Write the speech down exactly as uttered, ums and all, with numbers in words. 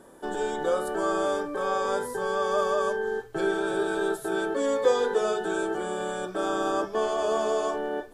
Digas quantas são, recebidas da divina mão.